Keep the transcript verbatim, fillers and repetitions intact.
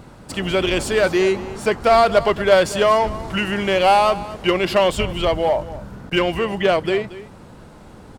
qui vous adressez à des secteurs de la population plus vulnérables, puis on est chanceux de vous avoir. Puis on veut vous garder